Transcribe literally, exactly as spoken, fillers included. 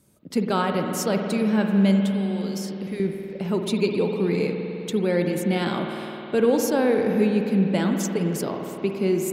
to guidance? Like, do you have mentors who've helped you get your career to where it is now, but also who you can bounce things off? Because